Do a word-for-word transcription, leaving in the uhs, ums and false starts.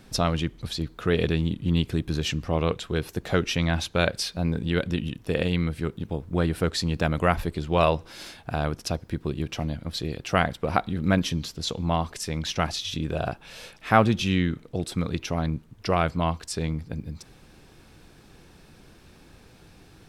Times you obviously created a uniquely positioned product with the coaching aspect and the, you, the, the aim of your, well, where you're focusing your demographic as well, uh, with the type of people that you're trying to obviously attract. But how, you mentioned the sort of marketing strategy there. How did you ultimately try and drive marketing? And, and